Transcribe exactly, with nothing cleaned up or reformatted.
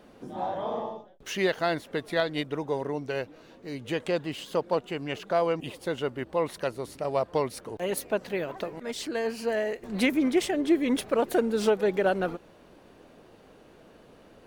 Przyjechałem specjalnie drugą rundę, gdzie kiedyś w Sopocie mieszkałem i chcę, żeby Polska została Polską. Jest patriotą. Myślę, że dziewięćdziesiąt dziewięć procent, że wygra.